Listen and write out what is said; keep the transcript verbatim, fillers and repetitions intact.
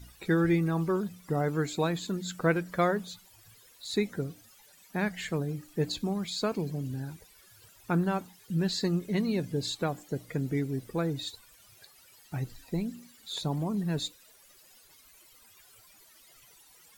security number, driver's license, credit cards? Seeker: Actually, it's more subtle than that. I'm not missing any of this stuff that can be replaced. I think someone has